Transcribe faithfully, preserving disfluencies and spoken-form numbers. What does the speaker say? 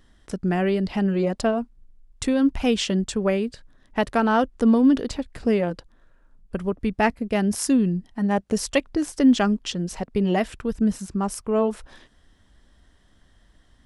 that Mary and Henrietta, too impatient to wait, had gone out the moment it had cleared, but would be back again soon, and that the strictest injunctions had been left with Missus Musgrove